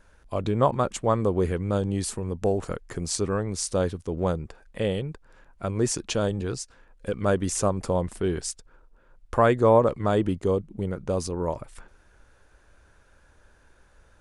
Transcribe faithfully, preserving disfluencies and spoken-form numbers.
I do not much wonder we have no news from the Baltic, considering the state of the wind, and, unless it changes, it may be some time first. Pray God it may be good when it does arrive.